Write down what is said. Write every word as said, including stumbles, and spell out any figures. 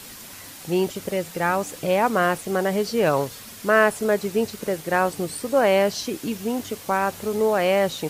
vinte e três graus é a máxima na região. Máxima de vinte e três graus no sudoeste e vinte e quatro no oeste,